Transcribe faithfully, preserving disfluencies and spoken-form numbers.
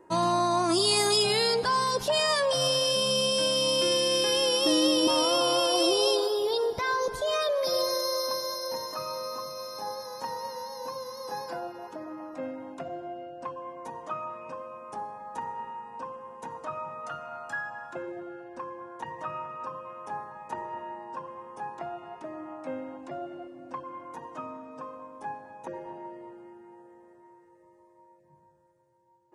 红颜云高天明，红颜云高天